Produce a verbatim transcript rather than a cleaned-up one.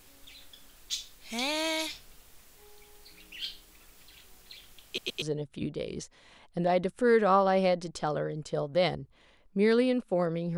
Eh? In a few days, and I deferred all I had to tell her until then, merely informing her